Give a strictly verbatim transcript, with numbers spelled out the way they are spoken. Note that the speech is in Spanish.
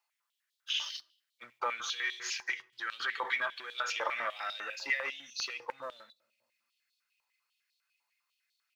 Entonces, eh, yo no sé qué opinas tú de la Sierra Nevada. Ya sí hay, sí hay como